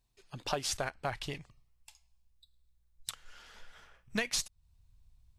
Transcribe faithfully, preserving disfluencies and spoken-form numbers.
and paste that back in. Next,